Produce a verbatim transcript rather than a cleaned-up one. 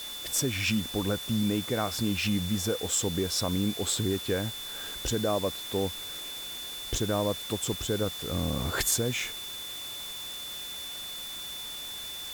Chceš žít podle té nejkrásnější vize o sobě samým, o světě, předávat to, předávat to, co předat uh, chceš,